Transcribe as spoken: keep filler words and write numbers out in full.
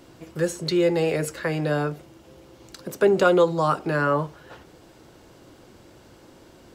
This D N A is kind of, it's been done a lot now.